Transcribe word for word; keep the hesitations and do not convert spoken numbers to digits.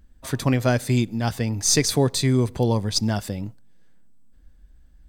For twenty-five feet, nothing. six four two of pullovers, nothing.